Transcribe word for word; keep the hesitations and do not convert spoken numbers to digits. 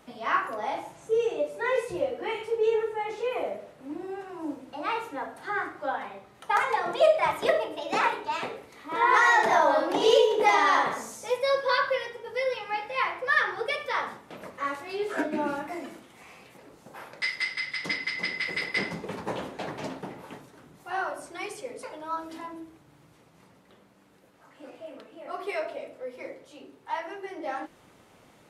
Minneapolis? See, it's nice here. Great to be in the fresh air. Mmm, and I smell popcorn. Palomitas, you can say that again. Palomitas! There's no popcorn at the pavilion right there. Come on, we'll get some. After you, senor. Wow, it's nice here. It's been a long time. Okay, okay, we're here. Okay, okay, we're here. Gee, I haven't been down.